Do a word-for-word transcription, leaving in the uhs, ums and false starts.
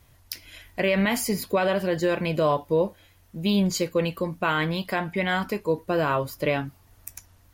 Riammesso in squadra tre giorni dopo, vince con i compagni campionato e Coppa d'Austria.